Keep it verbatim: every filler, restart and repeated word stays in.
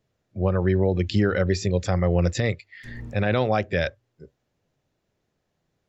want to reroll the gear every single time I want to tank. And I don't like that.